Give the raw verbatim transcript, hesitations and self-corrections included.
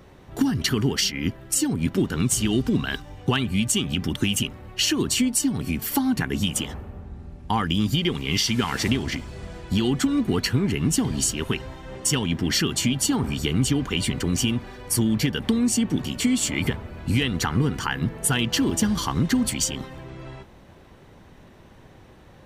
贯彻落实教育部等九部门关于进一步推进社区教育发展的意见。二零一六年十月二十六日，由中国成人教育协会、教育部社区教育研究培训中心组织的东西部地区学院院长论坛在浙江杭州举行。